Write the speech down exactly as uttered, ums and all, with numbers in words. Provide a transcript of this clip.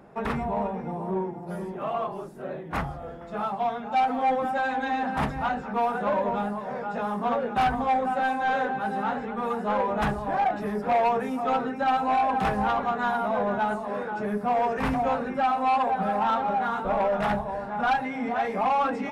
جهان در موسم حج حج گذارد، جهان در موسم حج حج گذارد، که کاری جز جواب حق ندارد، که کاری جز جواب حق ندارد. ولی ای حاجی